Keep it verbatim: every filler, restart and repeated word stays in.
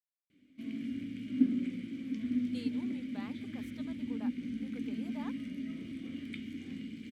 నేను మీ బ్యాంక్ కస్టమర్‌ని కూడా. మీకు తెలియదా?